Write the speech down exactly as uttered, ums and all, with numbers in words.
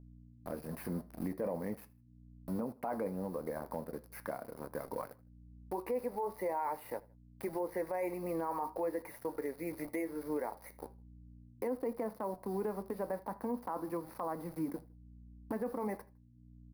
A gente literalmente não está ganhando a guerra contra esses caras até agora. Por que que você acha que você vai eliminar uma coisa que sobrevive desde o Jurássico? Eu sei que a essa altura você já deve estar cansado de ouvir falar de vida. Mas eu prometo,